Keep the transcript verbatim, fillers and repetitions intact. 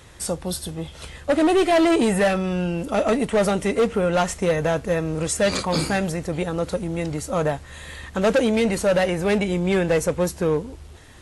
supposed to be. Okay, medically is um it was until April last year that um, research confirms it to be an autoimmune disorder. An autoimmune disorder is when the immune that is supposed to